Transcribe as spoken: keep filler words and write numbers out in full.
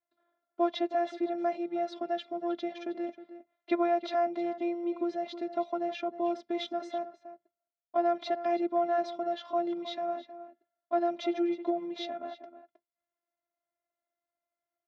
با چه تصویر مهیبی از خودش مواجه شده که باید چند دقیقه می‌گذشته تا خودش را باز بشناسد. آدم چه غریبانه از خودش خالی می‌شود. آدم چه جوری گم می‌شود.